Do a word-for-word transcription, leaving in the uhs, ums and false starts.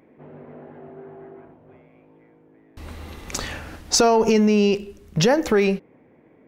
So in the Gen three